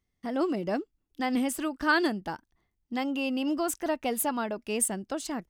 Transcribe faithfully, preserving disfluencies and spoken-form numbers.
Hello madam, ನನ್ ಹೆಸ್ರು ಖಾನ್ ಅಂತ. ನಂಗೆ ನಿಮ್ಗೋಸ್ಕರ ಕೆಲ್ಸ ಮಾಡೋಕೆ ಸಂತೋಷ ಆಗ್ತಿದೆ.